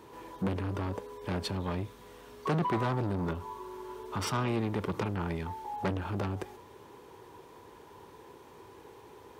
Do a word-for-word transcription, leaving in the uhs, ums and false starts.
Ben-Hadad രാജാവായി തൻ്റെ പിതാവിൽ നിന്ന് ഹസായേലിൻ്റെ പുത്രനായ ബെൻഹദാദ്